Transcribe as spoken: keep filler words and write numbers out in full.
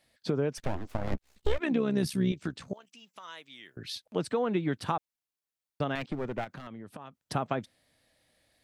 So that's fun. You've been doing this, Reed, for twenty-five years. Let's go into your top on AccuWeather dot com, your top five